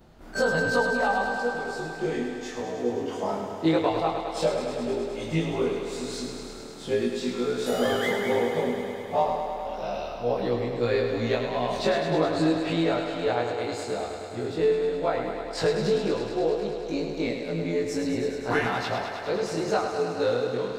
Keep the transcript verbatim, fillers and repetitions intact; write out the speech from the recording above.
这很重要啊。这个是对球团一个保障，下个季度一定会实施，所以几个相关的活动啊。 我有名额也不一样哦。现在不管是 P 啊、T 啊还是 S 啊，有些外援曾经有过一点点 N B A 资历的，他是拿球，可是实际上真的有